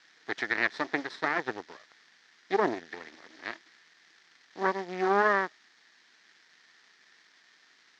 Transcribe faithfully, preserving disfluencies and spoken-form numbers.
but you're going to have something the size of a brook. You don't need to do any more than that. Whether you're